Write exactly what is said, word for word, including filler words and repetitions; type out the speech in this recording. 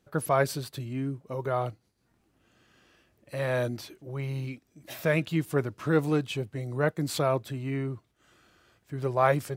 sacrifices to you, O God. And we thank you for the privilege of being reconciled to you through the life and